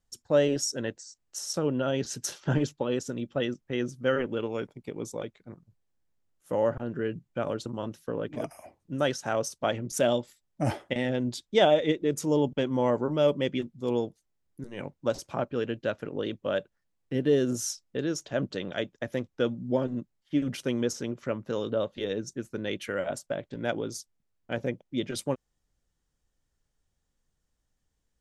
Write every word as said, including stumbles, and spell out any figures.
place, and it's so nice. It's a nice place, and he plays pays very little. I think it was like I don't know, four hundred dollars a month for like wow. a nice house by himself. And yeah, it, it's a little bit more remote, maybe a little, you know, less populated, definitely, but it is it is tempting. I, I think the one huge thing missing from Philadelphia is is the nature aspect, and that was, I think, yeah, just one